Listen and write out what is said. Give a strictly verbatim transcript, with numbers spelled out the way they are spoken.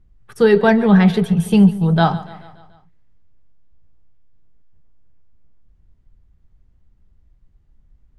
作为观众还是挺幸福的。